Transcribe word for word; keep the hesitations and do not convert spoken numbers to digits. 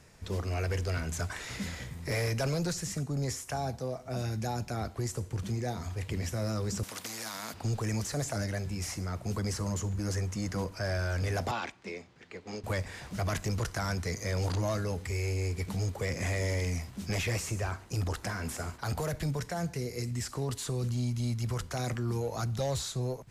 Torno alla perdonanza. Eh, dal momento stesso in cui mi è stata eh, data questa opportunità, perché mi è stata data questa opportunità, comunque l'emozione è stata grandissima, comunque mi sono subito sentito eh, nella parte, perché comunque una parte importante è un ruolo che, che comunque eh, necessita importanza. Ancora più importante è il discorso di, di, di portarlo addosso